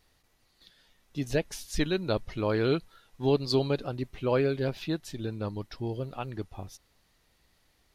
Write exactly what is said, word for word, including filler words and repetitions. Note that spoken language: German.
Die Sechszylinder-Pleuel wurden somit an die Pleuel der Vierzylindermotoren angepasst.